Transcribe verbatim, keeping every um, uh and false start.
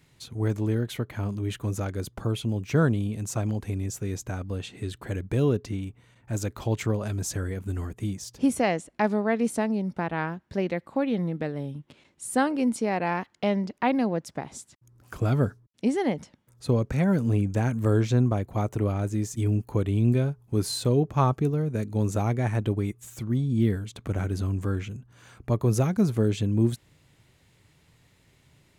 where the lyrics recount Luis Gonzaga's personal journey and simultaneously establish his credibility as a cultural emissary of the Northeast. He says, I've already sung in Pará, played accordion in Belém, sung in Ceará, and I know what's best. Clever. Isn't it? So apparently that version by Quatro Ases y un Coringa was so popular that Gonzaga had to wait three years to put out his own version. But Gonzaga's version moves